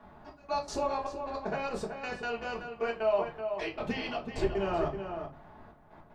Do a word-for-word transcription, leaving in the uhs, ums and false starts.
Sonra her sene Elber Bueno Etina Tina